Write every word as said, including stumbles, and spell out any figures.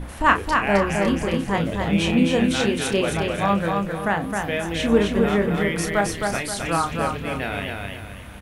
Fact, that was easily typed, and even if she had stayed much longer with her friends, she would have been driven to express strong.